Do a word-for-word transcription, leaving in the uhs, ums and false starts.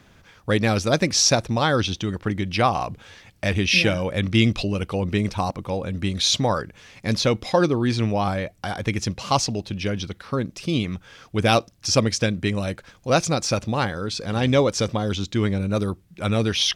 right now is that I think Seth Meyers is doing a pretty good job at his show yeah. and being political and being topical and being smart. And so part of the reason why I think it's impossible to judge the current team without, to some extent, being like, well, that's not Seth Meyers. And I know what Seth Meyers is doing on another another